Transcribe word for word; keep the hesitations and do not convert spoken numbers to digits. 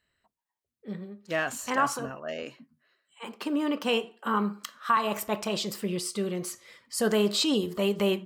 Mm-hmm. Yes, and definitely. Also, and communicate um, high expectations for your students so they achieve. They they